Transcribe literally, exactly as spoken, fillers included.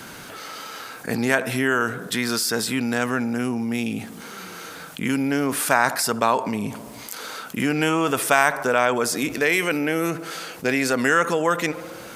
And yet here, Jesus says, you never knew me. You knew facts about me. You knew the fact that I was, they even knew that he's a miracle working.